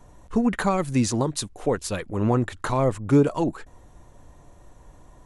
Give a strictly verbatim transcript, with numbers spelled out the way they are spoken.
Who would carve these lumps of quartzite when one could carve good oak?